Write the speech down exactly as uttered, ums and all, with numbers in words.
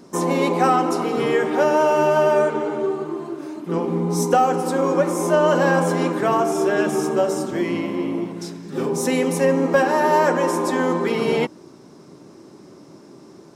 He can't hear her, no, starts to whistle as he crosses the street, no, seems embarrassed to be